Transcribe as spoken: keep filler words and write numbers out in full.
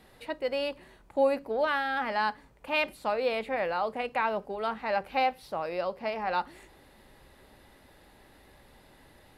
出嗰啲配股啊，係啦 ，cap 水嘢出嚟啦 ，OK， 教育股啦，係啦 ，cap 水 ，OK， 係啦。